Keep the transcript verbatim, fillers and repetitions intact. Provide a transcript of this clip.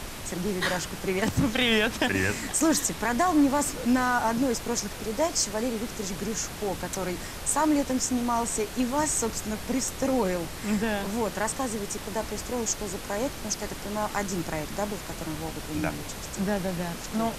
Сергей Ведрашко, привет. Привет. Привет. Слушайте, продал мне вас на одной из прошлых передач Валерий Викторович Гришко, который сам летом снимался и вас, собственно, пристроил. Да. Вот, рассказывайте, куда пристроил, что за проект, потому что, я так понимаю, один проект, да, был, в котором вы оба приняли участие? Да, да, да. Ну,